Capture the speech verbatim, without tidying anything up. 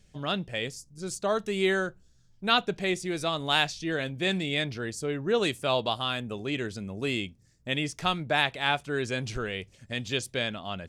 run pace. To start the year, not the pace he was on last year, and then the injury. So he really fell behind the leaders in the league. And he's come back after his injury and just been on a